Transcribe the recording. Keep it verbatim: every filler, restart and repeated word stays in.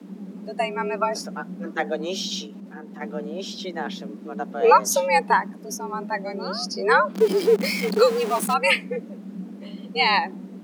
Tutaj mamy właśnie... Antagoniści. Antagoniści naszym, można powiedzieć. No w sumie tak, tu są antagoniści, no. Główni bossowie. Nie.